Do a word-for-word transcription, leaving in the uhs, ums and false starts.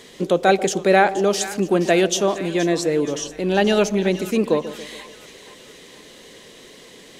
un total que supera los cincuenta y ocho millones de euros. En el año dos mil veinticinco,